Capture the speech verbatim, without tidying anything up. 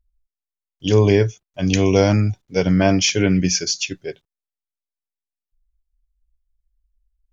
You'll live, and you'll learn that a man shouldn't be so stupid.